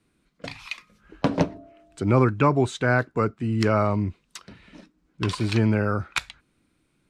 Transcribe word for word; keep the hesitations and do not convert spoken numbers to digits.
It's another double stack, but the um, this is in there